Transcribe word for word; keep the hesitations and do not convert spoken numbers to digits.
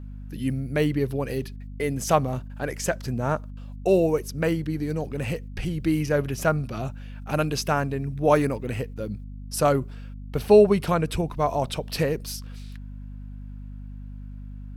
that you maybe have wanted in summer and accepting that, or it's maybe that you're not going to hit P Bs over December and understanding why you're not going to hit them. So before we kind of talk about our top tips,